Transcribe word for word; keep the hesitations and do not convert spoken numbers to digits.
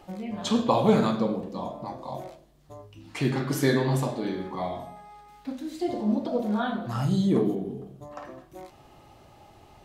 ちょっとアホやなって思った。なんか計画性のなさというか。脱してとか思ったことないの？ないよ。